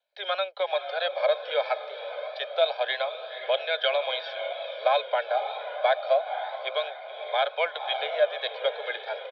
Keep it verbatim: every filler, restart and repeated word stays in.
ହାତୀମାନଙ୍କ ମଧ୍ୟରେ ଭାରତୀୟ ହାତୀ, ଚିତଲ ହରିଣ, ବନ୍ୟ ଜଳ ମଇଁଷି, ଲାଲ ପାଣ୍ଡା, ବାଘ ଏବଂ ମାର୍ବଲ୍ଡ ବିଲେଇ ଆଦି ଦେଖିବାକୁ ମିଳିଥାନ୍ତି।